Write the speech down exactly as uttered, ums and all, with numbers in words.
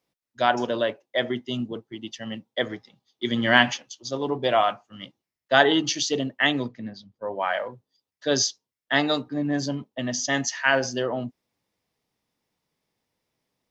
God would elect everything, would predetermine everything, even your actions. It was a little bit odd for me. Got interested in Anglicanism for a while because Anglicanism, in a sense, has their own